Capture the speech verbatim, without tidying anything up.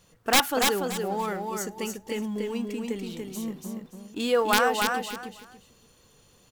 Pra fazer, pra fazer humor, humor, você tem que ter, ter muita inteligência. inteligência. E eu, e acho, eu acho que... que